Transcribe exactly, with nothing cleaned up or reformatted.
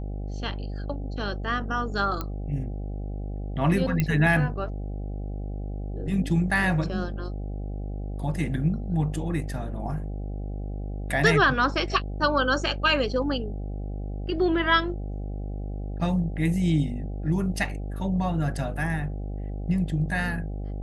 Chạy không chờ ta bao giờ. Ừm. Nó liên quan Nhưng đến thời chúng gian, ta có nhưng đứng chúng ta để vẫn chờ nó. có thể đứng một chỗ để chờ nó. Cái Tức này là nó sẽ chạy xong rồi nó sẽ quay về chỗ mình. Cái boomerang. không, cái gì luôn chạy không bao giờ chờ ta, nhưng chúng ta